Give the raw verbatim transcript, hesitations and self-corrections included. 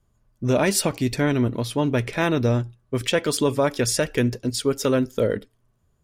The ice hockey tournament was won by Canada, with Czechoslovakia second and Switzerland third.